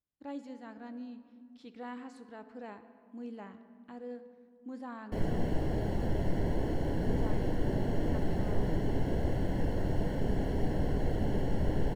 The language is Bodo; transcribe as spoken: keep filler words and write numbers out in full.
रायजो जाग्रानि खिग्रा हासुग्राफोरा मैला आरो मोजां